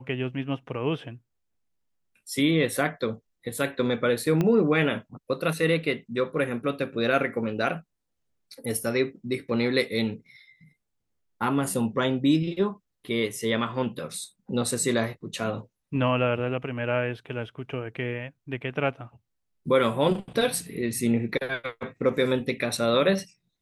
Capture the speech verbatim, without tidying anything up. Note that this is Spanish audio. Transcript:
que ellos mismos producen. Sí, exacto, exacto, me pareció muy buena. Otra serie que yo, por ejemplo, te pudiera recomendar, está di- disponible en Amazon Prime Video, que se llama Hunters. No sé si la has escuchado. No, la verdad es la primera vez que la escucho. ¿De qué, de qué trata? Bueno, Hunters eh, significa propiamente cazadores